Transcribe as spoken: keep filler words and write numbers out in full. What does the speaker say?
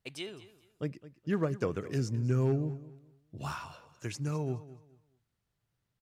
I do. Like, you're right, though. There is no, wow, there's no